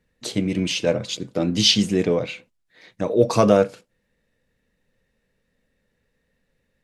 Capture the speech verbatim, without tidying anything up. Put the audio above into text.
Kemirmişler açlıktan. Diş izleri var. Ya o kadar